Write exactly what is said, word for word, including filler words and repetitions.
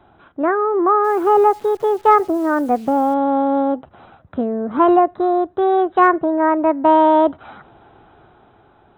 No more Hello Kitties jumping on the bed. Two Hello Kitties jumping on the bed.